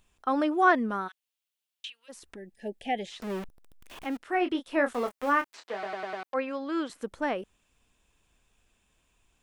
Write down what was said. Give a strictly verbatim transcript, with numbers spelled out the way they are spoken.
Only one, Ma," she whispered coquettishly. "And pray be careful of Blackstone, or you'll lose the place."